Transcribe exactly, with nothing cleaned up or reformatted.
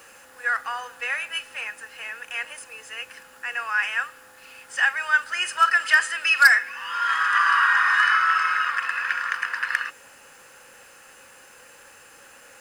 We are all very big fans of him and his music. I know I am. So everyone, please welcome Justin Bieber.